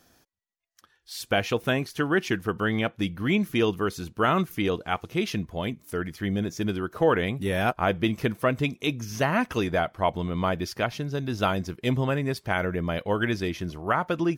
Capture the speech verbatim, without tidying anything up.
Special thanks to Richard for bringing up the Greenfield versus Brownfield application point thirty-three minutes into the recording. Yeah. I've been confronting exactly that problem in my discussions and designs of implementing this pattern in my organization's rapidly